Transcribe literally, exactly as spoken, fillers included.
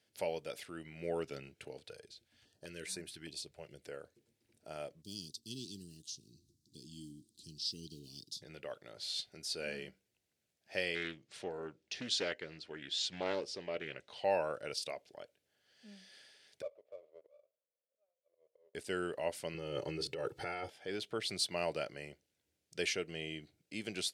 followed that through more than twelve days. And there seems to be disappointment there. Uh, but any interaction that you can show the light in the darkness and say, hey, for two seconds where you smile at somebody in a car at a stoplight. Mm. If they're off on the on this dark path, hey, this person smiled at me. They showed me even just